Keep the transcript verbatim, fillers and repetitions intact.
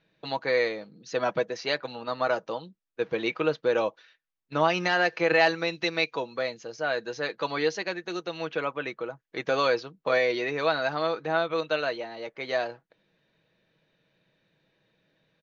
como que se me apetecía como una maratón de películas, pero no hay nada que realmente me convenza, ¿sabes? Entonces, como yo sé que a ti te gusta mucho la película y todo eso, pues yo dije, bueno, déjame, déjame preguntarle a Yana, ya que ella...